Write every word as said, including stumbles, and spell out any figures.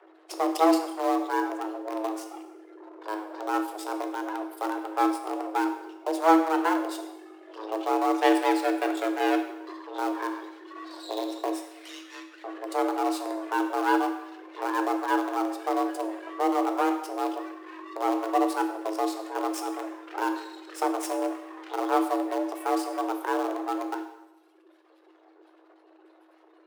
expectations for all genres as a rule listening, and, and not for something that I thought I could box over about is wrong with that listening. And if you will face me so good, so bad, you know, uh, it is this determination about the level, and I look out what was put into the middle of the work to make it, to make a bit of something, a position, kind of something, uh, something to it, and hopefully move the first of them, the final of them,